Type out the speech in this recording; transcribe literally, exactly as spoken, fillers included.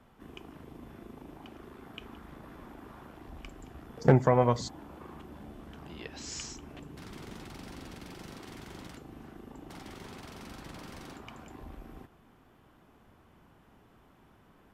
In front of us. Yes.